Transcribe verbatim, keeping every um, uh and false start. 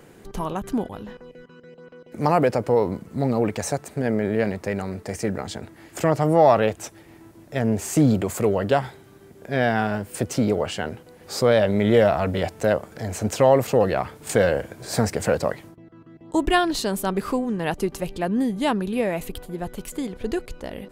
talat mål. Man arbetar på många olika sätt med miljönytta inom textilbranschen. Från att ha varit en sidofråga eh, för tio år sedan så är miljöarbete en central fråga för svenska företag. Och branschens ambitioner att utveckla nya miljöeffektiva textilprodukter